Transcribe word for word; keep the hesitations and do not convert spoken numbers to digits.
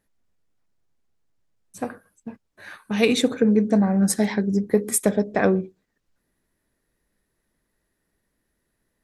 صح صح. وحقيقي شكرا جدا على نصايحك دي، بجد استفدت قوي.